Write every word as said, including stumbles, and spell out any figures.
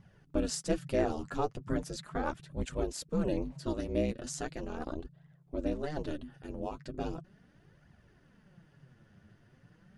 But a stiff gale caught the prince's craft, which went spooning till they made a second island, where they landed and walked about.